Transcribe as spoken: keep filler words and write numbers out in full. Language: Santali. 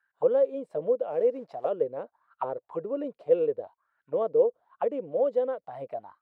ᱦᱚᱞᱟ ᱤᱧ ᱥᱟᱹᱢᱩᱫ ᱟᱲᱮ ᱨᱤᱧ ᱪᱟᱞᱟᱣ ᱞᱮᱱᱟ ᱟᱨ ᱯᱷᱩᱴᱵᱚᱞᱤᱧ ᱠᱷᱮᱞ ᱞᱮᱫᱟ ᱾ ᱱᱚᱣᱟ ᱫᱚ ᱟᱹᱰᱤ ᱢᱚᱡᱽ ᱟᱱᱟᱜ ᱛᱟᱦᱮᱸ ᱠᱟᱱᱟ ᱾